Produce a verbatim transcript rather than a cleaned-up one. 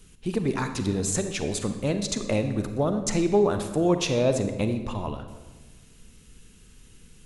He can be acted in essentials from end to end with one table and four chairs in any parlor.